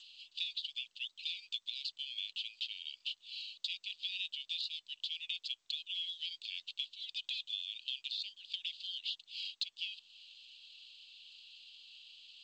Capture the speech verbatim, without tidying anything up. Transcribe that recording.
Thanks to the Proclaim the Gospel Matching Challenge. Take advantage of this opportunity to double your impact before the deadline on December thirty-first to give...